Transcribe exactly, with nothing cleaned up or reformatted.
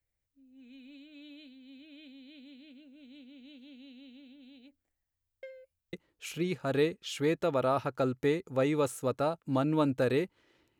ಶ್ರೀಹರೇ ಶ್ವೇತವರಾಹಕಲ್ಪೇ Vaivasvata ಮನ್ವಂತರೆ